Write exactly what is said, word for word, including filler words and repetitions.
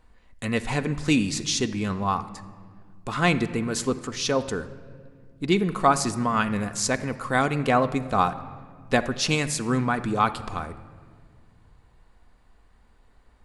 And if heaven please, it should be unlocked. Behind it they must look for shelter. It even crossed his mind in that second of crowding, galloping thought that perchance the room might be occupied.